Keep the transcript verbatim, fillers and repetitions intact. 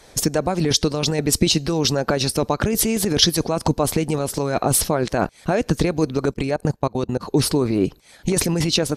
Добавили, что должны обеспечить должное качество покрытия и завершить укладку последнего слоя асфальта, а это требует благоприятных погодных условий. Если мы сейчас